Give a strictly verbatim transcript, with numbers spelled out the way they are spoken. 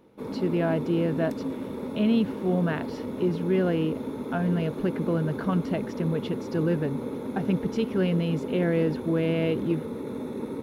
to the idea that any format is really only applicable in the context in which it's delivered. I think particularly in these areas where you've